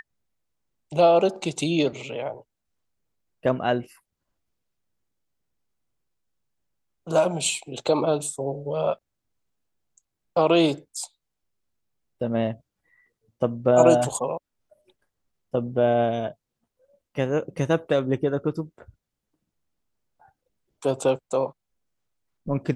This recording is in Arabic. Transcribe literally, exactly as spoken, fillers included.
لا، قريت كتير يعني. كم ألف؟ لا، مش مش كام ألف هو. قريت. تمام. طب قريته خلاص. طب كت- كتبت قبل كده كتب؟ كتبته. ممكن